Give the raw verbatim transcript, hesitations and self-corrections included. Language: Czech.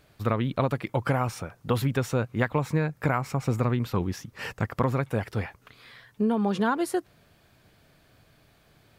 zdraví, ale taky o kráse. Dozvíte se, jak vlastně krása se zdravím souvisí. Tak prozraďte, jak to je. No možná by se